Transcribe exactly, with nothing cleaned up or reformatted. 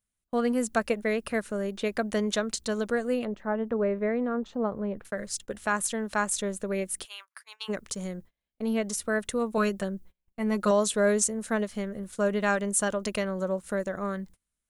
Holding his bucket very carefully, Jacob then jumped deliberately and trotted away very nonchalantly at first, but faster and faster as the waves came creaming up to him, and he had to swerve to avoid them, and the gulls rose in front of him and floated out and settled again a little further on.